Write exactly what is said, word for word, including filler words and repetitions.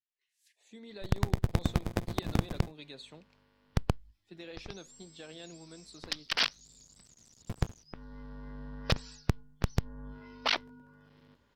Fumilayo Ransome-Kuti a nommé la congrégation Federation of Nigerian Women's Society.